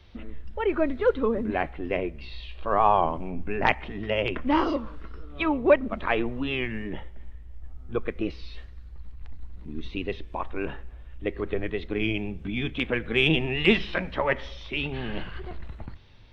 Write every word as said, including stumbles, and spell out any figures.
What are you going to do to him? Black legs, strong black legs. No, you wouldn't. But I will. Look at this. You see this bottle? Liquid in it is green, beautiful green. Listen to it sing.